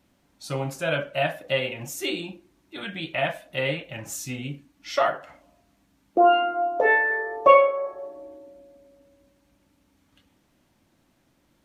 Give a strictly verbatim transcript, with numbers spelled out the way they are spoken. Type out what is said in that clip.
So instead of F, A, and C, it would be F, A, and C sharp.